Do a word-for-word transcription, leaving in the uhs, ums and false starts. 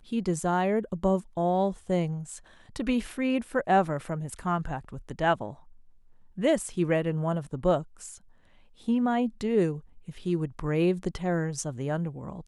He desired, above all things, to be freed forever from his compact with the devil. This he read in one of the books. He might do if he would brave the terrors of the underworld.